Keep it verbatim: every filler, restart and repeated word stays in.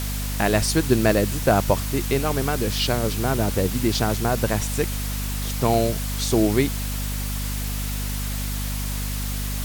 à la suite d'une maladie, t'a apporté énormément de changements dans ta vie, des changements drastiques qui t'ont sauvé